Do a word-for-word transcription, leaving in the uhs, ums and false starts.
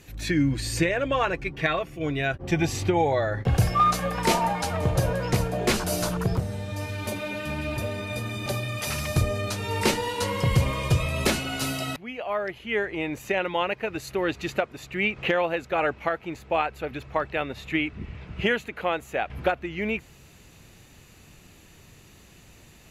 to Santa Monica, California, to the store. Are here in Santa Monica. The store is just up the street. Carol has got our parking spot, so I've just parked down the street. Here's the concept. We've got the unique